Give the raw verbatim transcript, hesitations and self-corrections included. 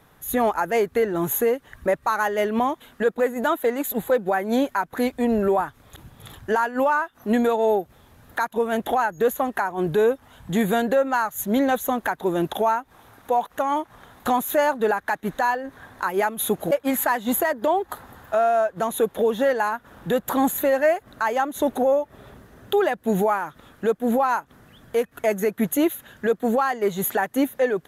avait été lancée, mais parallèlement, le président Félix Houphouët-Boigny a pris une loi. La loi numéro quatre-vingt-trois deux cent quarante-deux du vingt-deux mars mille neuf cent quatre-vingt-trois portant transfert de la capitale à Yamoussoukro. Il s'agissait donc, euh, dans ce projet-là, de transférer à Yamoussoukro tous les pouvoirs, le pouvoir exécutif, le pouvoir législatif et le